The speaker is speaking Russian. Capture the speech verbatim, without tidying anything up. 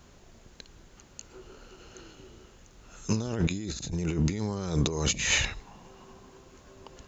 наргиз нелюбимая дочь